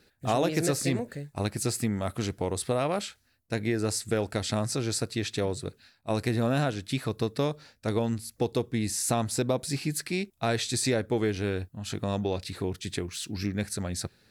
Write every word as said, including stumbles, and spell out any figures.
Ale keď, sa s ním, ale keď sa s tým akože porozprávaš, tak je zase veľká šanca, že sa ti ešte ozve. Ale keď ho neháže ticho toto, tak on potopí sám seba psychicky a ešte si aj povie, že no však ona bola ticho, určite už, už ju nechcem ani sa...